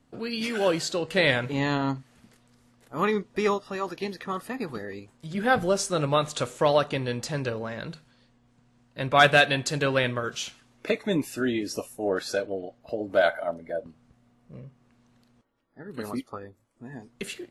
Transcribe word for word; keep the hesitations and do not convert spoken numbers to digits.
Wii U while you still can. Yeah. I won't even be able to play all the games that come out in February. You have less than a month to frolic in Nintendo Land. And buy that Nintendo Land merch. Pikmin three is the force that will hold back Armageddon. Hmm. Everybody if wants you, to play that. If you